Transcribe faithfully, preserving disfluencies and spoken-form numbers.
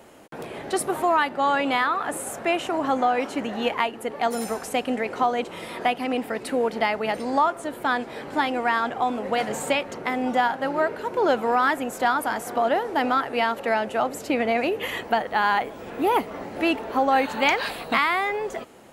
Just before I go now, a special hello to the Year eights at Ellenbrook Secondary College. They came in for a tour today. We had lots of fun playing around on the weather set, and uh, there were a couple of rising stars I spotted. They might be after our jobs, Tim and Emmy, but uh, yeah, big hello to them. And